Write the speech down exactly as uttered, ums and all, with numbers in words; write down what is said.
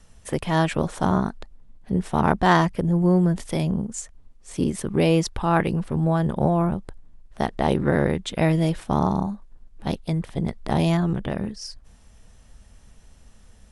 the casual thought, and far back in the womb of things sees the rays parting from one orb that diverge ere they fall by infinite diameters.